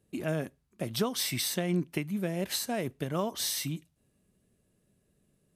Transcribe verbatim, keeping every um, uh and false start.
Eh, beh, Jo si sente diversa e però si